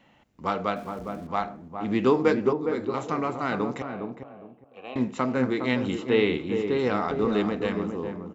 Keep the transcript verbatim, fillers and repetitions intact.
But but but but but if you don't back don't back last time last time I don't care I don't care. And then sometimes weekend he stay he stay ah I don't limit them also.